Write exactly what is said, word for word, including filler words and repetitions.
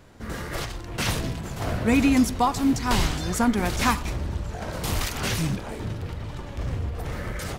Radiant's bottom tower is under attack.